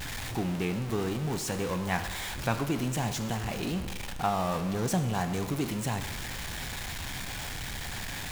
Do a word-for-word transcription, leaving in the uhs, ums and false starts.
cùng đến với một giai điệu âm nhạc. Và quý vị thính giả, chúng ta hãy uh, nhớ rằng là nếu quý vị thính giả